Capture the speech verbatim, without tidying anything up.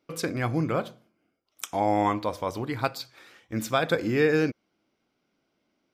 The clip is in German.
vierzehnten Jahrhundert. Und das war so, die hat in zweiter Ehe